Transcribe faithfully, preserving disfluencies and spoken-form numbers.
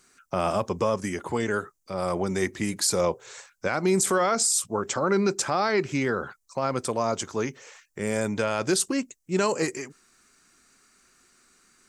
uh, up above the equator uh, when they peak. So that means for us, we're turning the tide here climatologically. And uh, this week, you know, it, it